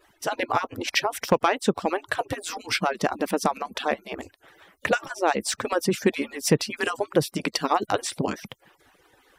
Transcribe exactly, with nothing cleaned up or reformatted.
es an dem Abend nicht schafft, vorbeizukommen, kann per Zoom-Schalte an der Versammlung teilnehmen. Clara Seitz kümmert sich für die Initiative darum, dass digital alles läuft.